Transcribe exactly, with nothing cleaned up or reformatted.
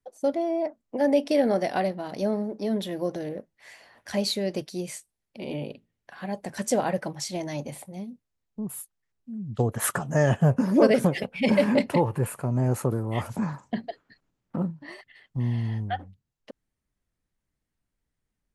それができるのであれば、よん、よんじゅうごドル回収できす、えー払った価値はあるかもしれないですね。どうですかね。そうですかね。どうですかね、それは。うあん。